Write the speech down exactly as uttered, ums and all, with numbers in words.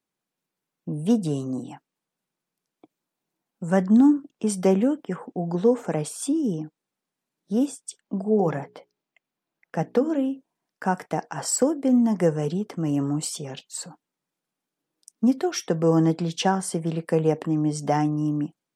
Введение. В одном из далеких углов России есть город, который как-то особенно говорит моему сердцу. Не то чтобы он отличался великолепными зданиями,